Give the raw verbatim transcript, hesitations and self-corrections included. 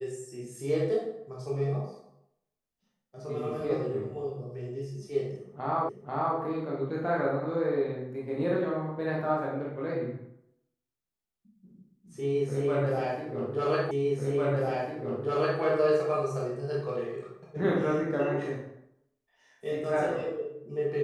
diecisiete, más o menos. Más o menos me gradué yo Diecisiete. como en dos mil diecisiete. Ah, ah, ok. Cuando tú te estabas graduando de, de ingeniero, yo apenas estaba saliendo del colegio. Sí, Fue sí, para ya, yo, reciéncito. yo, recu- sí, Fue para sí, ya, yo, reciéncito. yo recuerdo eso cuando saliste del colegio. Prácticamente. Sí, Entonces, claro. eh, me,